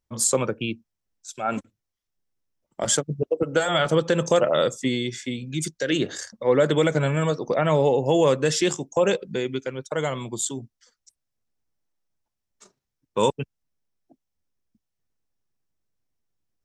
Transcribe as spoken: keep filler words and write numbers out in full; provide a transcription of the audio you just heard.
الصمد اكيد تسمع عنه. اشرف عبد الباسط ده يعتبر تاني قارئ في في جه في التاريخ. هو دلوقتي بيقول لك انا انا وهو هو ده شيخ وقارئ ب- ب- كان بيتفرج على ام كلثوم. فهو